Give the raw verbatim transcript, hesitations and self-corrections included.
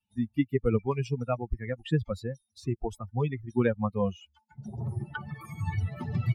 Δική και Πελοπόννησο μετά από πυρκαγιά που ξέσπασε σε υποσταθμό ηλεκτρικού ρεύματος.